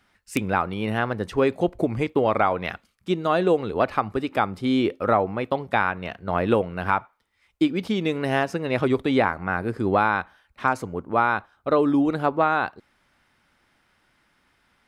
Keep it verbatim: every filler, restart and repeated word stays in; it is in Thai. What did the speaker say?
สิ่งเหล่านี้นะฮะมันจะช่วยควบคุมให้ตัวเราเนี่ยกินน้อยลงหรือว่าทำพฤติกรรมที่เราไม่ต้องการเนี่ยน้อยลงนะครับอีกวิธีนึงนะฮะซึ่งอันนี้เขายกตัวอย่างมาก็คือว่าถ้าสมมุติว่าเรารู้นะครับว่า